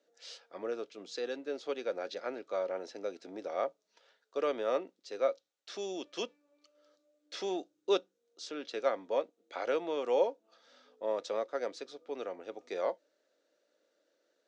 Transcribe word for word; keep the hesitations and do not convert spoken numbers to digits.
아무래도 좀 세련된 소리가 나지 않을까라는 생각이 듭니다. 그러면 제가 투둣, 투읒을 제가 한번 발음으로 어, 정확하게 한번 색소폰으로 한번 해볼게요.